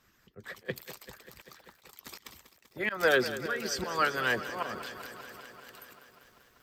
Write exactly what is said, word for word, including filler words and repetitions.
Okay. Damn, that is way smaller than I thought.